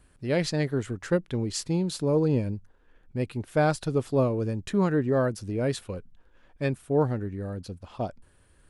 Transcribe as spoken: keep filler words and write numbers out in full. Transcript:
The ice anchors were tripped and we steamed slowly in, making fast to the floe within two hundred yards of the ice foot and four hundred yards of the hut.